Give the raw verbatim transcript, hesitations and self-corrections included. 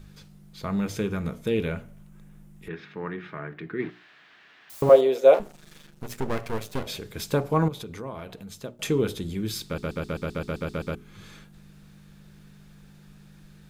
So I'm going to say then that theta is forty-five degrees. How do I use that? Let's go back to our steps here, because step one was to draw it, and step two was to use